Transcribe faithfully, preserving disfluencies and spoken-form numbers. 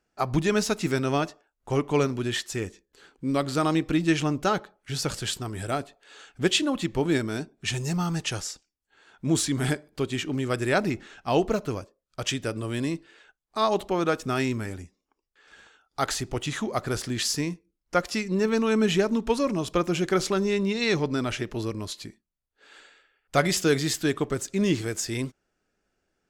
A budeme sa ti venovať, koľko len budeš chcieť. No ak za nami prídeš len tak, že sa chceš s nami hrať, väčšinou ti povieme, že nemáme čas. Musíme totiž umývať riady a upratovať a čítať noviny a odpovedať na e-maily. Ak si potichu a kreslíš si, tak ti nevenujeme žiadnu pozornosť, pretože kreslenie nie je hodné našej pozornosti. Takisto existuje kopec iných vecí,